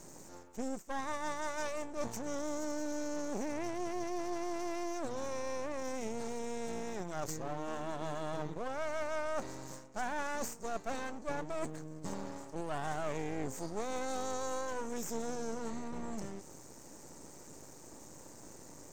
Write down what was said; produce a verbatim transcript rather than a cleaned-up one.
to find the true healing somewhere past the pandemic. Life will resume.